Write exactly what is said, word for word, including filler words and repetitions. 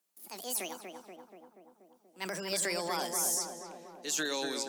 of Israel. Remember who Israel was? Israel was